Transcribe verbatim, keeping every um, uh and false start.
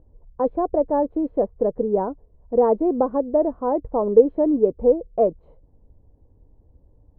अशा प्रकारची शस्त्रक्रिया राजे बहाद्दर हार्ट फाउंडेशन येथे एच.